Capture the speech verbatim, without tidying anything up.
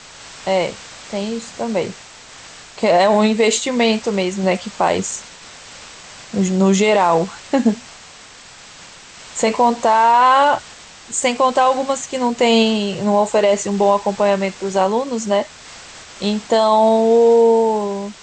É, tem isso também. Que é um investimento mesmo, né, que faz, no, no geral. Sem contar, sem contar algumas que não tem, não oferecem um bom acompanhamento para os alunos, né? Então,